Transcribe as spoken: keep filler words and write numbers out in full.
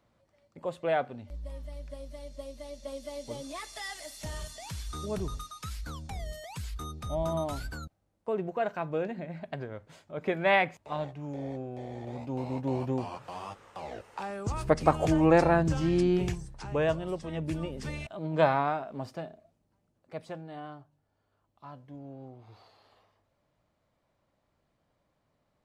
Ini cosplay apa nih? Waduh. Oh. Kok dibuka ada kabelnya ya? Aduh. Oke, okay, next. Aduh. Duh, duh, duh, duh. Spektakuler anjing. Bayangin lu punya bini. Enggak, maksudnya captionnya. Aduh.